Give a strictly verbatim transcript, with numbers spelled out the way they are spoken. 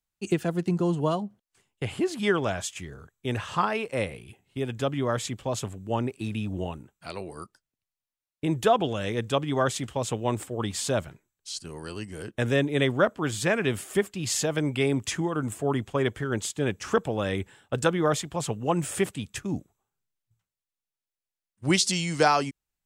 if everything goes well. Yeah, his year last year in high A, he had a W R C plus of one eighty-one. That'll work. In double A, a W R C plus of one forty-seven. Still really good. And then in a representative fifty-seven game, two hundred forty plate appearance stint at triple A, a W R C plus of one fifty-two. Which do you value